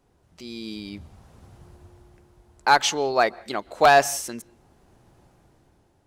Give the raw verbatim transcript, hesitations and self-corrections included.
the actual, like, you know, quests and